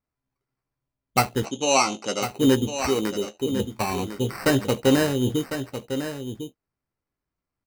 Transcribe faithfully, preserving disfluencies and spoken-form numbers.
Partecipò anche ad alcune edizioni del Tour de France senza ottenere risultati.